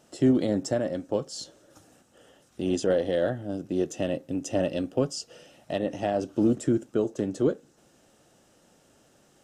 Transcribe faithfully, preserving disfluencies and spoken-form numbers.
two antenna inputs. These right here, uh, the antenna, antenna inputs, and it has Bluetooth built into it.